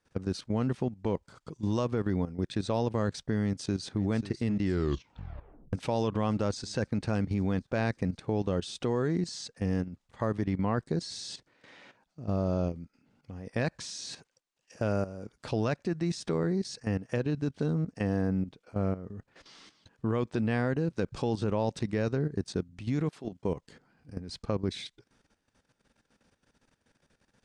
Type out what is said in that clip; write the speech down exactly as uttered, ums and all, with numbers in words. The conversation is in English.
of this wonderful book, Love Everyone, which is all of our experiences who went to India and followed Ram Dass the second time he went back and told our stories, and Parvati Marcus, uh, my ex, uh, collected these stories and edited them and uh, wrote the narrative that pulls it all together. It's a beautiful book and it's published